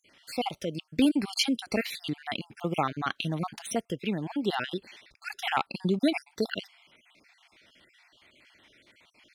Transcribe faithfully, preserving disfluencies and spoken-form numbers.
offerta di ben duecentotré film in programma e novantasette premi mondiali, porterà indubbiamente